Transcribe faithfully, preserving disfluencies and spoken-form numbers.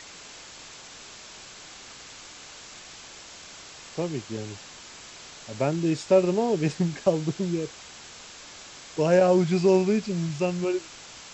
Tabii ki yani. Ya ben de isterdim ama benim kaldığım yer bayağı ucuz olduğu için insan böyle